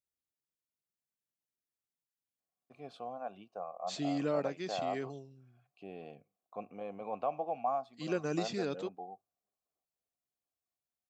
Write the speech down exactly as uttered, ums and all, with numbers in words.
Es que sos analista, an- Sí, la a- verdad que analista sí, de es datos, un... que con- me, me contaba un poco más, así Y el para, para análisis de entender datos, un poco.